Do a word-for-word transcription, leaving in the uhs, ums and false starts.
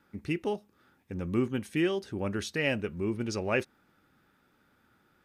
people in the movement field who understand that movement is a life.